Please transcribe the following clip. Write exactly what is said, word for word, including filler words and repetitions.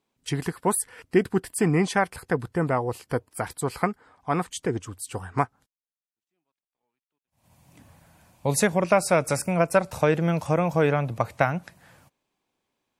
Чиглэх бус дэд бүтцийн нэн шаардлагатай бүтээн байгуулалтад зарцуулах нь оновчтой гэж үзэж байгаа юм а. Улсын хурлаас засгийн газарт хоёр мың хорин хоёр онд багтаан